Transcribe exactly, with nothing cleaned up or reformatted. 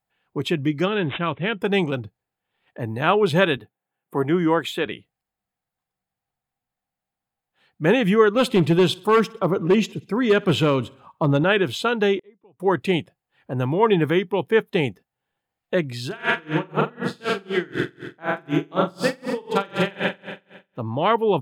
which had begun in Southampton, England, and now was headed for New York City. Many of you are listening to this first of at least three episodes on the night of Sunday, April fourteenth, and the morning of April fifteenth, exactly one hundred seven years after the unsinkable Titanic, the marvel of